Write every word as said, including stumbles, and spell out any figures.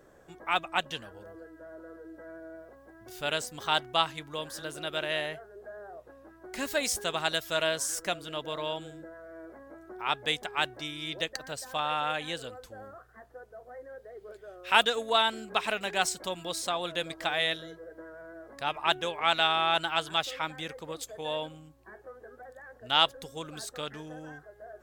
عب عدنا برو فرس مخاد باهي بلوم سلزنا بره كيف يستبهل فرس كم زنبروم عبيت عدي دك تسفا يزنتو حد اوان بحر نقاستهم بوسا ولد ميكائيل كاب عدو على نازماش حنبير كبصحوم ناب تخول مسكدو